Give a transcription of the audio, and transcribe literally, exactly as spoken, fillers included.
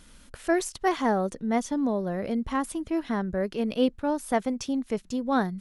first beheld Metamolar in passing through Hamburg in April seventeen fifty-one.